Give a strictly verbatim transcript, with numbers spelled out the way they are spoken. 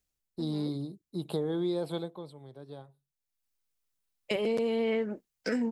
Ujú. ¿Y, y qué bebidas suelen consumir allá?